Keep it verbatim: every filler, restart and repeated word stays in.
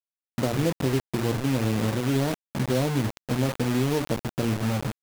Barne produktu gordinaren erregia dohainik ematen diogu kapitalismoari.